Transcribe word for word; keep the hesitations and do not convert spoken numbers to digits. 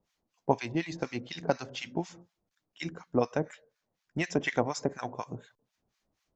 Opowiedzieli sobie kilka dowcipów, kilka plotek, nieco ciekawostek naukowych.